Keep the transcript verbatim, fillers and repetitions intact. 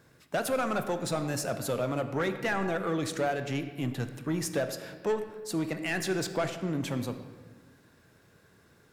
That's what I'm going to focus on in this episode. I'm going to break down their early strategy into three steps, both so we can answer this question in terms of